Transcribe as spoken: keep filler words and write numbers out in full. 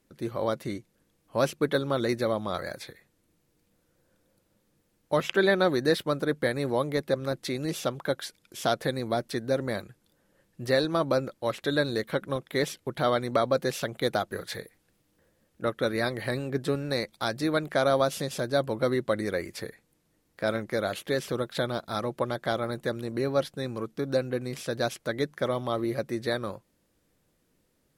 હોવાથી હોસ્પિટલમાં લઈ જવામાં આવ્યા છે. ઓસ્ટ્રેલિયાના વિદેશ મંત્રી પેની વોંગે તેમના ચીની સમકક્ષ સાથેની વાતચીત દરમિયાન જેલમાં બંધ ઓસ્ટ્રેલિયન લેખકનો કેસ ઉઠાવવાની બાબતે સંકેત આપ્યો છે. ડોક્ટર યાંગ હેંગજુનને આજીવન કારાવાસની સજા ભોગવવી પડી રહી છે, કારણ કે રાષ્ટ્રીય સુરક્ષાના આરોપોના કારણે તેમની બે વર્ષની મૃત્યુદંડની સજા સ્થગિત કરવામાં આવી હતી, જેનો